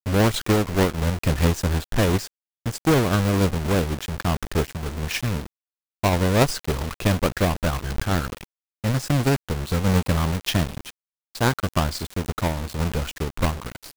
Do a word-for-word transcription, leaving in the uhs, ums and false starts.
more skilled workmen can hasten his pace and still earn a living wage in competition with machines, while the less skilled can but drop out entirely, innocent victims of an economic change, sacrifices to the cause of industrial progress.